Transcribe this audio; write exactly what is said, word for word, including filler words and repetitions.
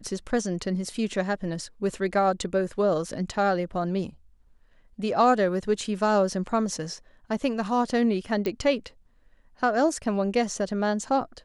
his present and his future happiness with regard to both worlds entirely upon me. The ardour with which he vows and promises, I think the heart only can dictate. How else can one guess at a man's heart?